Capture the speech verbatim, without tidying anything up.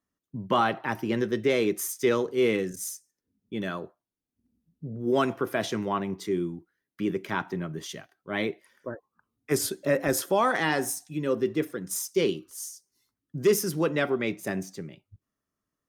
But at the end of the day, it still is, you know, one profession wanting to be the captain of the ship, right? Right. As as far as, you know, the different states, this is what never made sense to me.